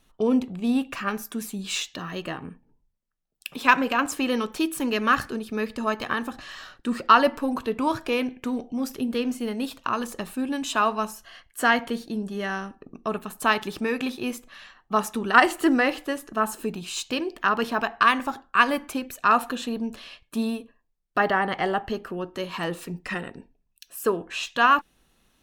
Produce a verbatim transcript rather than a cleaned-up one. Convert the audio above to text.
und wie kannst du sie steigern? Ich habe mir ganz viele Notizen gemacht und ich möchte heute einfach durch alle Punkte durchgehen. Du musst in dem Sinne nicht alles erfüllen. Schau, was zeitlich in dir oder was zeitlich möglich ist, was du leisten möchtest, was für dich stimmt. Aber ich habe einfach alle Tipps aufgeschrieben, die bei deiner L A P-Quote helfen können. So, start.